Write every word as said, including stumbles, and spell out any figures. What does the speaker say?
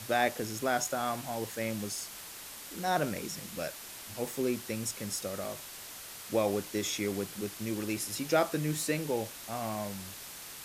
back because his last time Hall of Fame was not amazing, but hopefully things can start off well with this year with with new releases. He dropped a new single um